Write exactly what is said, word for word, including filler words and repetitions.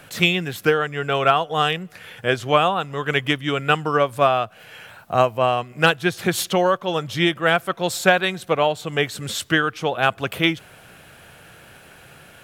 nineteen is there on your note outline as well, and we're going to give you a number of uh, of um, not just historical and geographical settings, but also make some spiritual applications.